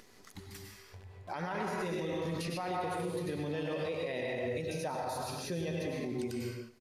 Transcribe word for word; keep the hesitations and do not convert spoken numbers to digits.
Analisi dei principali costrutti del modello E R, entità, sostituzioni e attributi.